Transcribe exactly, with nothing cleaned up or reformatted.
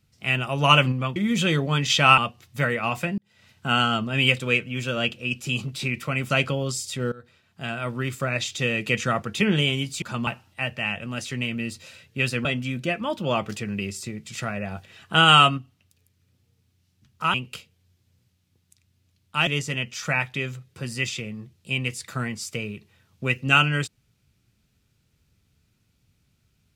And a lot of them usually are one shot up very often. Um, I mean, you have to wait usually like eighteen to twenty cycles to uh, a refresh to get your opportunity, and you come at that unless your name is Jose, and you get multiple opportunities to to try it out. Um, I think it is an attractive position in its current state with not under